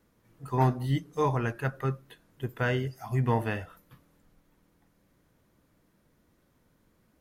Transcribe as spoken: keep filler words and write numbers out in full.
Grandit hors la capote de paille à rubans verts